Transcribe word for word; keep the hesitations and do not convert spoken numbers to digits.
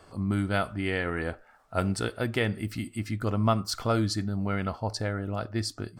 and move out the area. And uh, again, if you if you've got a month's closing and we're in a hot area like this, but